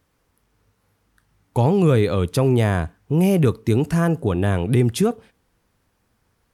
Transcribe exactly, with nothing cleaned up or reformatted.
Có người ở trong nhà nghe được tiếng than của nàng đêm trước.